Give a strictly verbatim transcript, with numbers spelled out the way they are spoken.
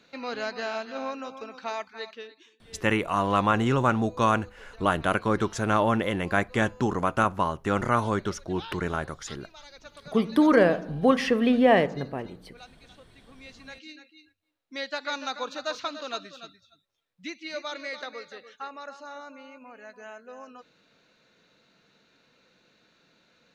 Ministeri Allaman Ilvan mukaan lain tarkoituksena on ennen kaikkea turvata valtion rahoitus kulttuurilaitoksille. Kulttuuri больше влияет на политику. মেয়েটা কান্না করছে তার সান্ত্বনা দিচ্ছি দ্বিতীয়বার মেয়েটা বলছে আমার স্বামী মরে গেল।